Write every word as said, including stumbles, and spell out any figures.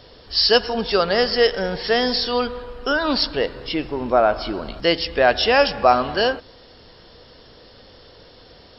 să funcționeze în sensul înspre circumvalațiunii. Deci pe aceeași bandă